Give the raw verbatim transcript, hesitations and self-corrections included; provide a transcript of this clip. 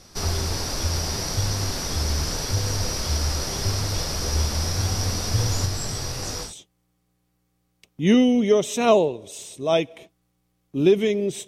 You yourselves, like living